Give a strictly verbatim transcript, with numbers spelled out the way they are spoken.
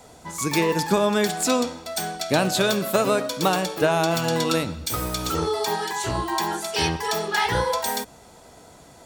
So geht es komisch zu, ganz schön verrückt, mein Darling.